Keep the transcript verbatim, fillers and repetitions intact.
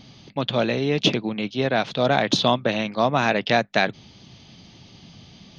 مطالعه چگونگی رفتار اجسام به هنگام حرکت در